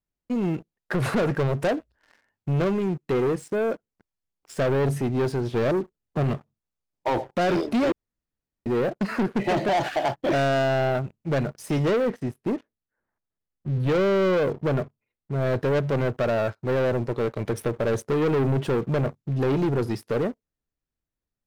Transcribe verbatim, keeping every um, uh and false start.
Como, como tal, no me interesa saber si Dios es real o no. Oh. Partiendo de idea. uh, bueno, si llega a existir, yo, bueno, uh, te voy a poner para, voy a dar un poco de contexto para esto. Yo leí mucho, bueno, leí libros de historia